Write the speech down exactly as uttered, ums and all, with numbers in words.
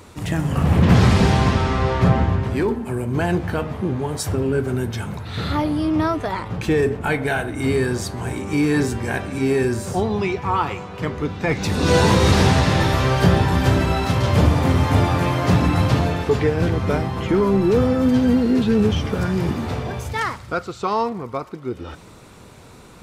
Jungle. You are a man cub who wants to live in a jungle. How do you know that? Kid, I got ears. My ears got ears. Only I can protect you. Forget about your worries and the strife. What's that? That's a song about the good life.